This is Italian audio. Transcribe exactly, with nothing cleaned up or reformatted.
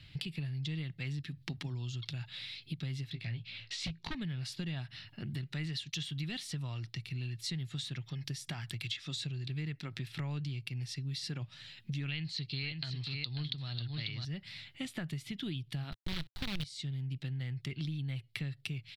anche che la Nigeria è il paese più popoloso tra i paesi africani. Siccome nella storia del paese è successo diverse volte che le elezioni fossero contestate, che ci fossero delle vere e proprie frodi e che ne seguissero violenze che hanno che fatto molto male al paese, male. È stata istituita una commissione indipendente, l'I N E C, che